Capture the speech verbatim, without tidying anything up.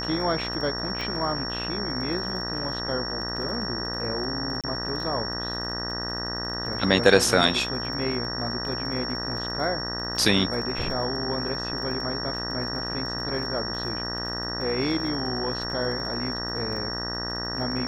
Quem eu acho que vai continuar no time, mesmo com o Oscar voltando, é o Matheus Alves. É bem interessante. Uma dupla de meia, uma dupla de meia ali com o Oscar. Sim. Vai deixar o André Silva ali mais na, mais na frente centralizado. Ou seja, é ele, o Oscar ali é, na meio